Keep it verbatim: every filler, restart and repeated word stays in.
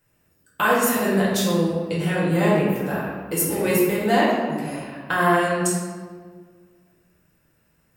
I just had a natural inherent yearning for that. It's okay. always been there. Okay. And